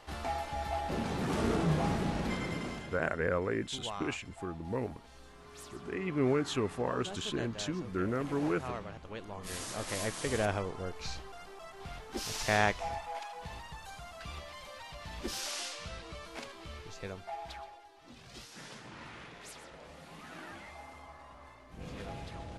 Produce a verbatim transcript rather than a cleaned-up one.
That allayed suspicion for the moment. But they even went so far as to send two of their number with them. I have to wait longer. Okay, I figured out how it works. Attack. Just hit him.